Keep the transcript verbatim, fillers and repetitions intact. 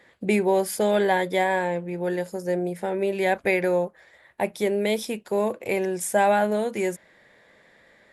Vivo sola ya, vivo lejos de mi familia, pero aquí en México el sábado diez